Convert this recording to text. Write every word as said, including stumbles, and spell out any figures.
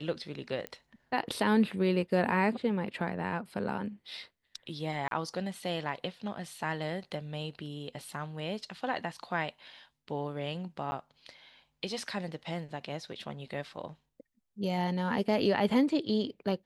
It looked really good. That sounds really good. I actually might try that out for lunch. Yeah, I was gonna say like if not a salad, then maybe a sandwich. I feel like that's quite boring, but it just kind of depends, I guess, which one you go for. Yeah, no, I get you. I tend to eat like